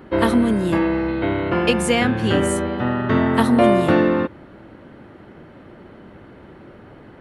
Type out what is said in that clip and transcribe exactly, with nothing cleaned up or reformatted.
harmonier, exam piece, harmonier.